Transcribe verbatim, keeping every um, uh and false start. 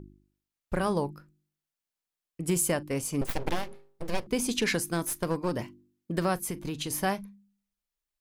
Пролог. десятое сентября две тысячи шестнадцатого года. двадцать три часа